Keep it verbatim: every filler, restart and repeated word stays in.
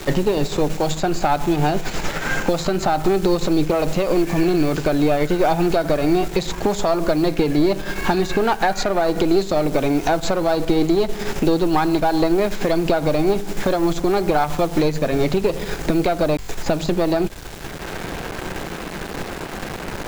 ठीक है। So question सात में है, क्वेश्चन सात में दो समीकरण थे, उनको हमने नोट कर लिया है। ठीक है, अब हम क्या करेंगे, इसको सॉल्व करने के लिए हम इसको ना एक्स और वाई के लिए सॉल्व करेंगे। एक्स और वाई के लिए दो दो मान निकाल लेंगे, फिर हम क्या करेंगे, फिर हम उसको ना ग्राफ पर प्लेस करेंगे। ठीक है, तो हम क्या करेंगे, सबसे पहले हम